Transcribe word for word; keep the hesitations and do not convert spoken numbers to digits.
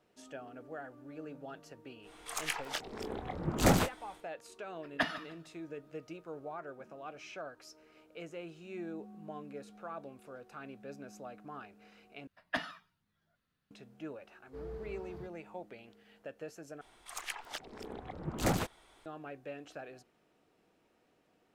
stone of where I really want to be, and to step off that stone and, and into the, the deeper water with a lot of sharks is a humongous problem for a tiny business like mine. And to do it, I'm really, really hoping that this is an on my bench that is